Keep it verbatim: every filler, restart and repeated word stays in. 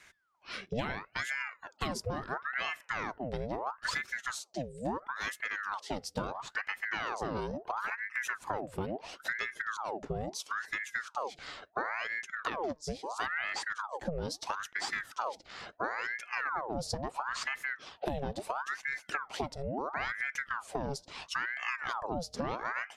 Ja, erstmal abbilden. Die Wut ist jetzt da. So, gründliche Form von Impuls, und der hat sich seinen Kümmers-Touch beschäftigt. Und aus seiner Vorschläge, hey Leute, komplette Neuwertige Forst, sind ein Großteil